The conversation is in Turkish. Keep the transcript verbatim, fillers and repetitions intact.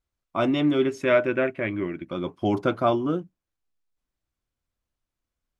Annemle öyle seyahat ederken gördük aga. Portakallı